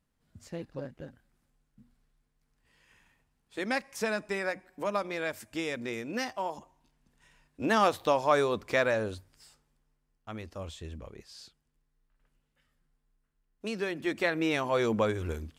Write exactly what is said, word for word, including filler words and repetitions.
Szép volt. És én meg szeretnélek valamire kérni, ne, a, ne azt a hajót keresd, ami Tarsisba visz. Mi döntjük el, milyen hajóba ülünk.